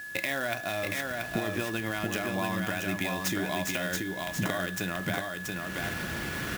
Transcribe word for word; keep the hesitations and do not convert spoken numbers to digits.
era of era we're of building around John Wall and Bradley Beal, two all-star guards in our back. Guards in our back.